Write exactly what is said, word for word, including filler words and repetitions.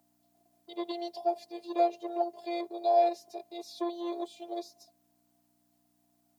Il est limitrophe des villages de Lompré, Bounaest et Sohier au sud-ouest.